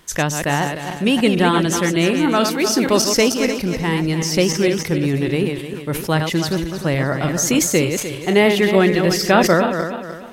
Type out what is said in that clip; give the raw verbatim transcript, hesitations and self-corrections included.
Discuss that. Megan Dawn is her name. Her most recent book, Sacred Companion, Sacred Community, Reflections with Claire of Assisi. And as you're going to discover,